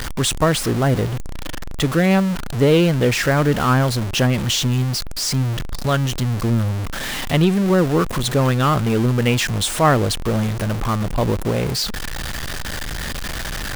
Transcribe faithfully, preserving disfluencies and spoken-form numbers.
were sparsely lighted. To Graham, they and their shrouded aisles of giant machines seemed plunged in gloom, and even where work was going on, the illumination was far less brilliant than upon the public ways.